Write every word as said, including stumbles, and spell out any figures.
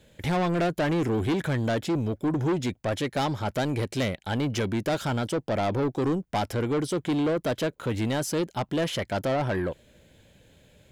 मेळठ्या वांगडा तांणी रोहिलखंडाची मुकुटभूंय जिखपाचें काम हातांत घेतलें आनी जबिता खानाचो पराभव करून पाथरगडचो किल्लो ताच्या खजिन्यासयत आपल्या शेकातळा हाडलो.